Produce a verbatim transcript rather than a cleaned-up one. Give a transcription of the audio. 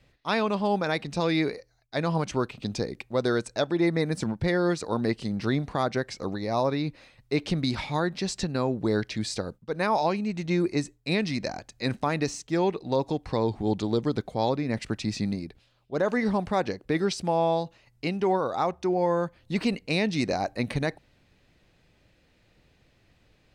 I own a home, and I can tell you, I know how much work it can take. Whether it's everyday maintenance and repairs or making dream projects a reality, it can be hard just to know where to start. But now all you need to do is Angie that and find a skilled local pro who will deliver the quality and expertise you need. Whatever your home project, big or small, indoor or outdoor, you can Angie that and connect